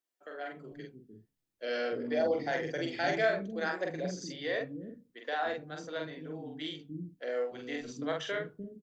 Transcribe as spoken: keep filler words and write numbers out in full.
عنك وكده. آه دي اول حاجه. تاني حاجه تكون عندك الاساسيات بتاعه مثلا الاو بي والداتا ستراكشر